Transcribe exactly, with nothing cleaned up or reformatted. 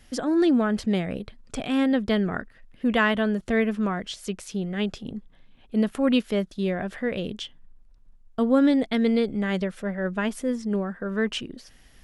was only once married, to Anne of Denmark, who died on the third of March, sixteen nineteen, in the forty-fifth year of her age, a woman eminent neither for her vices nor her virtues.